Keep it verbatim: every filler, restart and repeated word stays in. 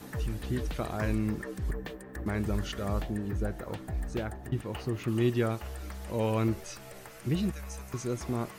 Aktivitätsverein gemeinsam starten. Ihr seid auch sehr aktiv auf Social Media und mich interessiert es erstmal,